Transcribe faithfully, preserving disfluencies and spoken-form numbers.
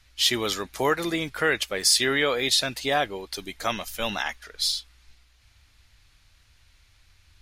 She was reportedly encouraged by Cirio H. Santiago to become a film actress.